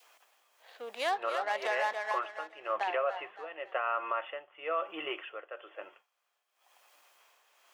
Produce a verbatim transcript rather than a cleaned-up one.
Zuria, Nolanahi Konstantinok irabazi zuen eta Maxentzio hilik suertatu zen.